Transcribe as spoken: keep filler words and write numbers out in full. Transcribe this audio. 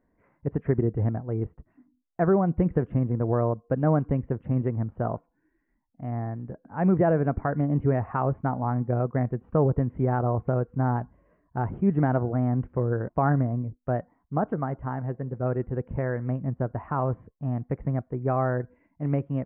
It's attributed to him at least. Everyone thinks of changing the world, but no one thinks of changing himself. And I moved out of an apartment into a house not long ago, granted still within Seattle, so it's not a huge amount of land for farming, but much of my time has been devoted to the care and maintenance of the house and fixing up the yard and making it